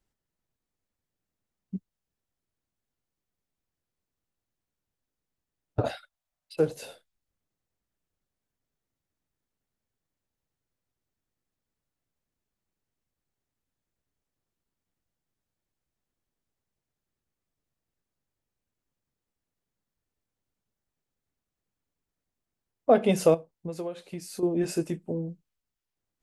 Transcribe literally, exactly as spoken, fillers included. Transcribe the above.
Certo. Ah, quem sabe, mas eu acho que isso ia ser tipo um.